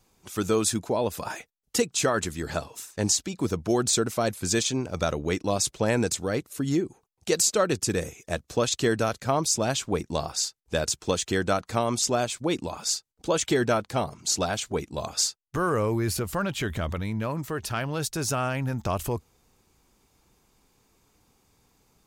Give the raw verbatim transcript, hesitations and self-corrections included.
For those who qualify, take charge of your health and speak with a board-certified physician about a weight loss plan that's right for you. Get started today at plushcare.com slash weight loss. That's plushcare.com slash weight loss. plushcare.com slash weight loss. Burrow is a furniture company known for timeless design and thoughtful